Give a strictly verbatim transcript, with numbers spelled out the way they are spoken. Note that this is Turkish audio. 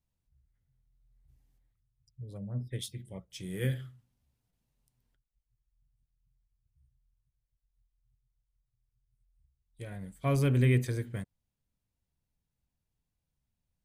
O zaman seçtik P U B G'yi. Yani fazla bile getirdik ben.